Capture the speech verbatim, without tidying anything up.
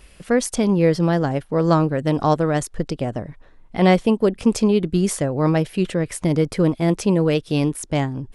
The first ten years of my life were longer than all the rest put together, and I think would continue to be so were my future extended to an anti-Noachian span.